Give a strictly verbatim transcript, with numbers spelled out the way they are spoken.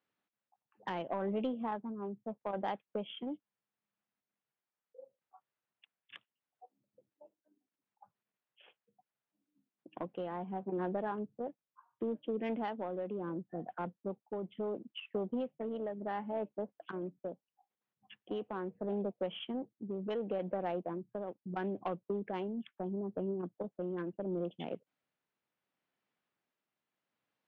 I already have an answer for that question. Okay, I have another answer. Two students have already answered. आप लोग को जो जो भी सही लग रहा है, just answer. Keep answering the question. You will get the right answer one or two times. कहीं ना कहीं आपको सही आंसर मिल जाएगा.